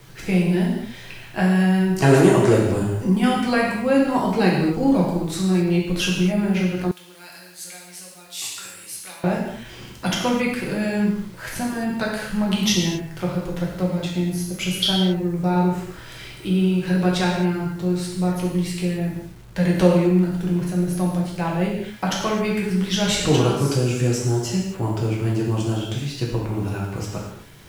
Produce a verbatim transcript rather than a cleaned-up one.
kwiejny. Ale nie odległy. Nie odległy, no odległy. Pół roku co najmniej potrzebujemy, żeby tam zrealizować sprawę. Aczkolwiek y, chcemy tak magicznie trochę potraktować, więc te przestrzenie bulwarów i herbaciarnia to jest bardzo bliskie terytorium, na którym chcemy stąpać dalej. Aczkolwiek zbliża się Pół czas. roku to już wiosna ciepła, to już będzie można rzeczywiście po bulwarach pospać.